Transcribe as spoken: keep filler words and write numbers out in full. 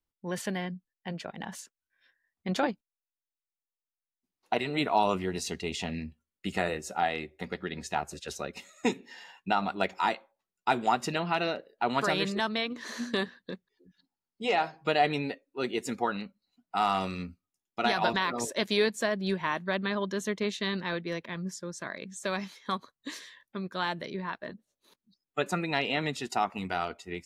listen in and join us. Enjoy. I didn't read all of your dissertation because I think like reading stats is just like not much. Like I, I want to know how to, I want Brain to numbing. Yeah. But I mean, like it's important. Um, but yeah, I but also, Max, if you had said you had read my whole dissertation, I would be like, I'm so sorry. So I feel, I'm glad that you haven't. But something I am interested in talking about to the